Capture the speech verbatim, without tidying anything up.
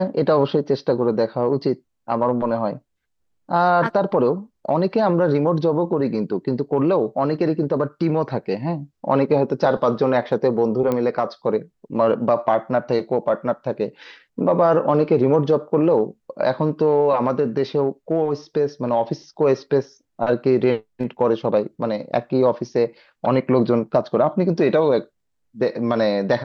এটা অবশ্যই চেষ্টা করে দেখা উচিত আমার মনে হয়। আর আ- তারপরেও অনেকে আমরা রিমোট জবও করি, কিন্তু কিন্তু করলেও অনেকেরই কিন্তু আবার টিমও থাকে, হ্যাঁ। অনেকে হয়তো চার পাঁচজন একসাথে বন্ধুরা মিলে কাজ করে, বা- বা পার্টনার থাকে, কো পার্টনার থাকে। বা আবার অনেকে রিমোট জব করলেও এখন তো আমাদের দেশেও কো স্পেস, মানে অফিস কো স্পেস আর কি রেন্ট করে সবাই, মানে একই অফিসে অনেক লোকজন কাজ করে। আপনি কিন্তু এটাও এক- দে- মানে দেখা